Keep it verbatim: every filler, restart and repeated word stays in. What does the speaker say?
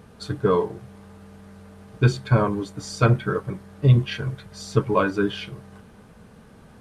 ago, this town was the center of an ancient civilization.